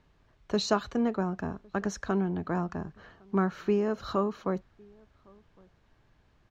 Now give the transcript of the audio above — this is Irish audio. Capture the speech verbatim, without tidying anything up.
Tá seachtain na Gaeilge agus Conradh na Gaeilge mar phríomhchomhpháirteach